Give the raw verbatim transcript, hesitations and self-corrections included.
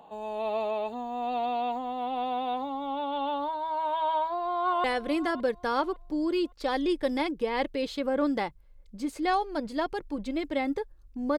ड्राइवरें दा बर्ताव पूरी चाल्ली कन्नै गैर पेशेवर होंदा ऐ जिसलै ओह् मंजला पर पुज्जने परैंत्त